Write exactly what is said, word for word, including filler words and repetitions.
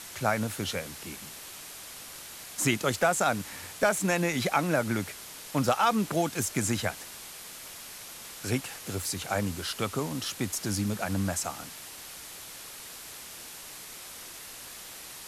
kleine Fische entgegen. Seht euch das an. Das nenne ich Anglerglück. Unser Abendbrot ist gesichert. Rick griff sich einige Stöcke und spitzte sie mit einem Messer an.